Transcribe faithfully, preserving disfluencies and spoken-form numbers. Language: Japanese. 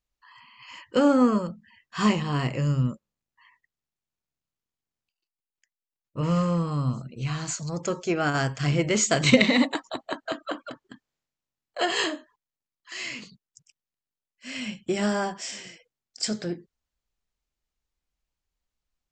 うん。はいはい。うん。うん。いやー、その時は大変でしたね。いやー、ちょっと